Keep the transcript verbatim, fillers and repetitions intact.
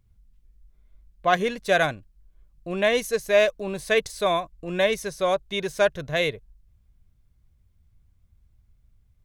पहिल चरणः उन्नैस सए उनसठि सँ उन्नैस सए तिरसठि धरि।